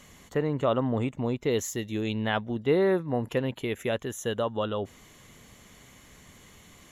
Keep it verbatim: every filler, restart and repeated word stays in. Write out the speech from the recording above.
خاطر اینکه حالا محیط محیط استدیویی نبوده ممکنه کیفیت صدا بالا و